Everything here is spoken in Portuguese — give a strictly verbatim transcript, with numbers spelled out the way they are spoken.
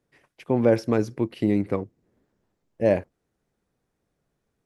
Te converso mais um pouquinho, então. É.